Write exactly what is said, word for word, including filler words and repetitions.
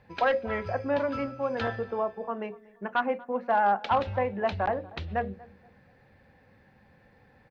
partners. At meron din po na natutuwa po kami na kahit po sa outside Lasal, nag